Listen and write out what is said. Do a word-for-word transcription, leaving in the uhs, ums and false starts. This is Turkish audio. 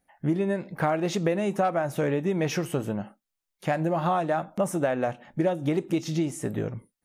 Willy'nin kardeşi Ben'e hitaben söylediği meşhur sözünü. Kendimi hala, nasıl derler, biraz gelip geçici hissediyorum.